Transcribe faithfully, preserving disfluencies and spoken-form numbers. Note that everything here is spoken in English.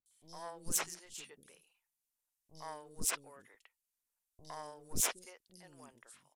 All was as it should be. All was ordered. All was fit and wonderful.